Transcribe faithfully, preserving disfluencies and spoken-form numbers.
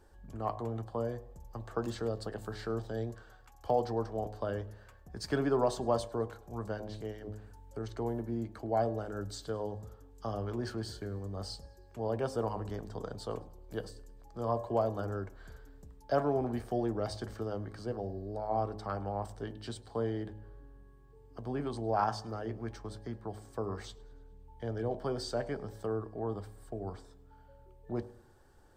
not going to play. I'm pretty sure that's like a for sure thing. Paul George won't play. It's going to be the Russell Westbrook revenge game. There's going to be Kawhi Leonard still, um, at least we assume, unless, well, I guess they don't have a game until then. So, yes, they'll have Kawhi Leonard. Everyone will be fully rested for them because they have a lot of time off. They just played, I believe it was last night, which was April first. And they don't play the second, the third, or the fourth. Which